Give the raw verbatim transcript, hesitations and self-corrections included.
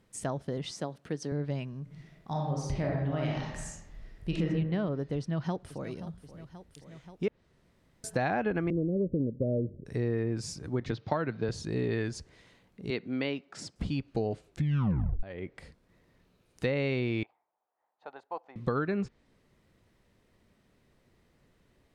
selfish, self-preserving, almost paranoiacs, because you know that there's no help for you. There's no help. There's no help. Yeah, it's that. And I mean, another thing it does is, which is part of this, is it makes people feel like they, so there's both the burdens